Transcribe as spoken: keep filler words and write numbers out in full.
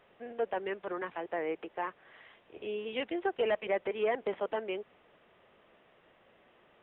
también por una falta de ética. Y yo pienso que la piratería empezó también